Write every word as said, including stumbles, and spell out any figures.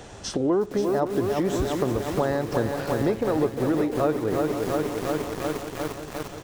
slurping out the juices from the plant and making it look really ugly.